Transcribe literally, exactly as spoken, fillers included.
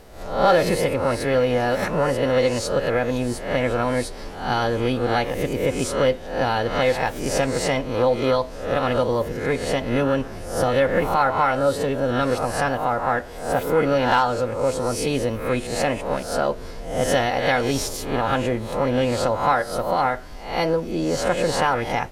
Well, there are two sticking points, really. Uh, one has been the way they're going to split the revenues, players and owners. Uh, the league would like a fifty fifty split. Uh, the players got fifty-seven percent in the old deal. They don't want to go below fifty-three percent in the new one. So they're pretty far apart on those two, even though the numbers don't sound that far apart. It's about forty million dollars over the course of one season for each percentage point. So it's uh, at their least, you know, one hundred twenty million dollars or so apart so far. And the, the structure of the salary cap.